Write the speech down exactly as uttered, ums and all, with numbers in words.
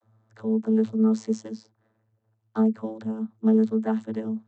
called the little narcissus. I called her my little daffodil.